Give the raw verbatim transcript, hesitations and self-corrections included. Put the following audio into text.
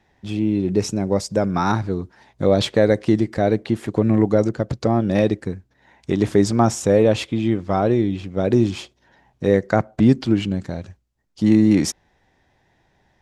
de, desse negócio da Marvel. Eu acho que era aquele cara que ficou no lugar do Capitão América. Ele fez uma série, acho que de vários, vários é, capítulos, né, cara? Que